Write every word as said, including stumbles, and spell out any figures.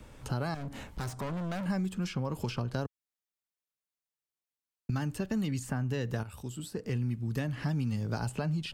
ترن، پس قانون من هم میتونه شما رو خوشحال‌تر. منطق نویسنده در خصوص علمی بودن همینه و اصلا هیچ